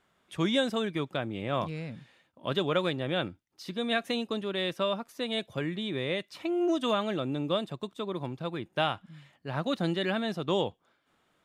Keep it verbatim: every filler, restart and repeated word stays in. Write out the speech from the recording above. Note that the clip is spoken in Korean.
조희연 서울교육감이에요. 예. 어제 뭐라고 했냐면 지금의 학생인권조례에서 학생의 권리 외에 책무 조항을 넣는 건 적극적으로 검토하고 있다라고 전제를 하면서도